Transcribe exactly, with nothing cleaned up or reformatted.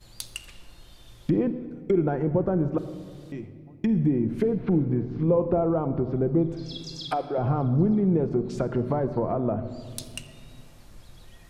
The eighth na important Islamic day. This day, faithful dey slaughter ram to celebrate Abraham willingness to sacrifice for Allah.